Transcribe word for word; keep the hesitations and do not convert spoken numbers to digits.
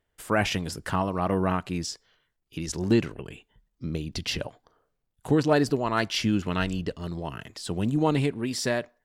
refreshing as the Colorado Rockies. It is literally made to chill. Coors Light is the one I choose when I need to unwind. So when you want to hit reset,